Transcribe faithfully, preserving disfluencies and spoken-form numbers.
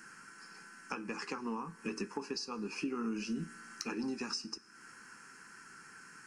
Albert Carnoy était professeur de philologie à l'université.